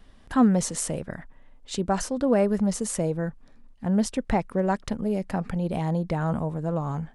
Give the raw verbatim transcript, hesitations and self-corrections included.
Come, Missus Savor." She bustled away with Missus Savor, and Mister Peck reluctantly accompanied Annie down over the lawn.